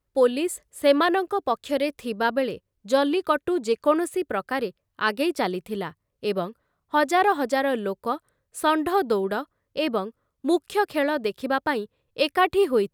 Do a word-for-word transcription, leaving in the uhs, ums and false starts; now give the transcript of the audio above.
Police ସେମାନଙ୍କ ପକ୍ଷରେ ଥିବାବେଳେ ଜଲ୍ଲିକଟ୍ଟୁ ଯେକୌଣସି ପ୍ରକାରେ ଆଗେଇ ଚାଲିଥିଲା ଏବଂ ହଜାର ହଜାର ଲୋକ ଷଣ୍ଢ ଦୌଡ଼ ଏବଂ ମୁଖ୍ୟ ଖେଳ ଦେଖିବା ପାଇଁ ଏକାଠି ହୋଇ ।